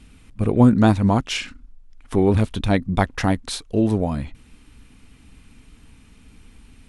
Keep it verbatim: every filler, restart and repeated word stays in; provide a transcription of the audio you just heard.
But it won't matter much, for we'll have to take back tracks all the way.